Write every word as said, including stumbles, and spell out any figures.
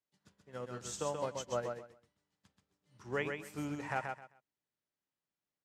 You know, there's so much like great food happening